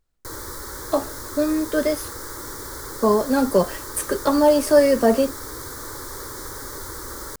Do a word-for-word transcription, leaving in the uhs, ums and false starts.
あ、ほんとですか？なんか、つくあんまりそういうバゲ